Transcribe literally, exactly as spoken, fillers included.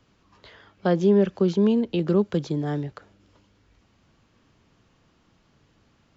владимир кузьмин и группа динамик